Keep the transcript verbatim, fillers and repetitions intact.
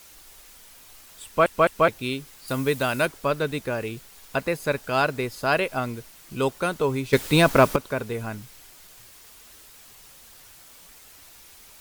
ਸਪਸ਼ਟ ਕਿ ਸੰਵਿਧਾਨਕ ਪਦ ਅਧਿਕਾਰੀ ਅਤੇ ਸਰਕਾਰ ਦੇ ਸਾਰੇ ਅੰਗ ਲੋਕਾਂ ਤੋਂ ਹੀ ਸ਼ਕਤੀਆਂ ਪ੍ਰਾਪਤ ਕਰਦੇ ਹਨ।